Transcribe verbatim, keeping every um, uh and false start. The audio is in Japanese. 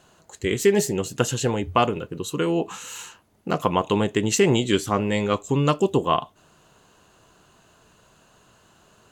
くて、エスエヌエス に載せた写真もいっぱいあるんだけど、それをなんかまとめてにせんにじゅうさんねんがこんなことが